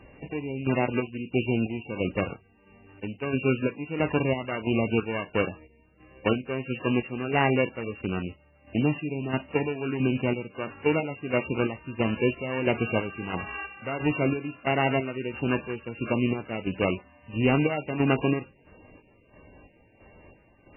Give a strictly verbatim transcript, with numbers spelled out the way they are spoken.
No podía ignorar los gritos de angustia del perro. Entonces le puso la correa a Bubby y la llevó afuera. Fue entonces cuando sonó la alerta de tsunami. Una sirena a todo volumen que alertó a toda la ciudad sobre la gigantesca ola que se avecinaba. Bubby salió disparada en la dirección opuesta a su caminata habitual, guiando a Tanuma con el